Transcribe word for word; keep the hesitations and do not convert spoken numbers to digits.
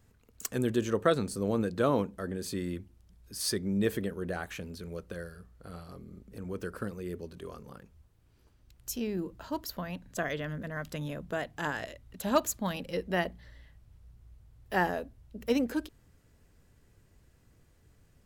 and their digital presence. And the one that don't are going to see significant redactions in what they're um, in what they're currently able to do online. To Hope's point, sorry, Jim, I'm interrupting you, but uh, to Hope's point, it, that uh, I think cookie